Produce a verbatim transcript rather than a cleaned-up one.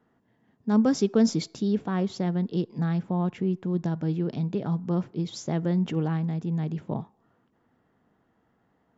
number sequence is T five seven eight nine four three two W and date of birth is seven July nineteen ninety four